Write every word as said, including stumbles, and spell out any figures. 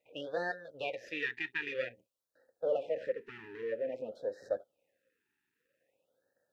Iván García, ¿qué tal, Iván? Hola, Jorge, ¿qué tal? Eh, buenas noches.